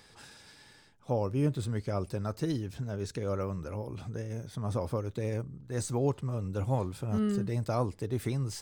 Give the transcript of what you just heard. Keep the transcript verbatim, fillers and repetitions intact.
har vi ju inte så mycket alternativ när vi ska göra underhåll. Det är, som jag sa förut, det är, det är svårt med underhåll för att mm. det är inte alltid det finns